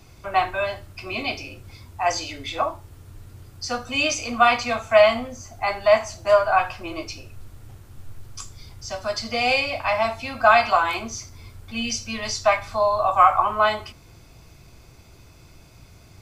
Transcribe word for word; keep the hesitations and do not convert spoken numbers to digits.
member community as usual. So please invite your friends and let's build our community. So for today, I have a few guidelines. Please be respectful of our online community.